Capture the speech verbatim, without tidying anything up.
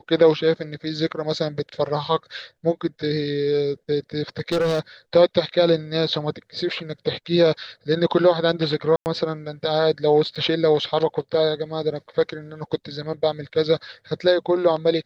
وكده، وشايف ان في ذكرى مثلا بتفرحك ممكن ت- ت- تفتكرها، تقعد تحكيها للناس وما تتكسفش انك تحكيها. لان كل واحد عنده ذكرى. مثلا انت قاعد لو وسط شله واصحابك وبتاع، يا جماعه ده انا فاكر ان انا كنت زمان بعمل كذا، هتلاقي كله عمال